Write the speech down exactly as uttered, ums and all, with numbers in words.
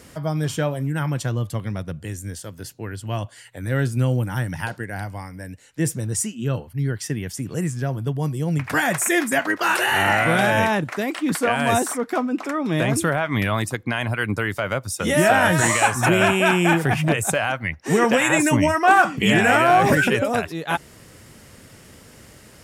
on this show, and you know how much I love talking about the business of the sport as well. And there is no one I am happier to have on than this man, the C E O of New York City F C. Ladies and gentlemen, the one, the only Brad Sims, everybody. Right. Brad, thank you so guys, much for coming through, man. Thanks for having me. It only took nine hundred thirty-five episodes yes. so for, you guys to, we, for you guys to have me. We're to waiting to me. warm up. Yeah, you know? Yeah, I appreciate that.